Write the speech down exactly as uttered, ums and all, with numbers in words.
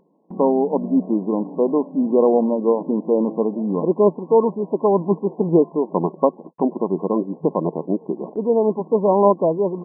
Zostało odbity z rąk Szwedów i wiarołomnego księcia Janusza Radziwiłła. Rekonstruktorów jest około dwieście czterdzieści. Tomasz Pat z komputowych chorągwi Stefana Czarnickiego. Jedyna niepowtarzalna okazja, żeby